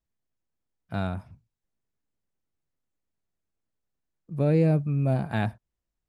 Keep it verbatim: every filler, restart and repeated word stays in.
À, với ờ, mà à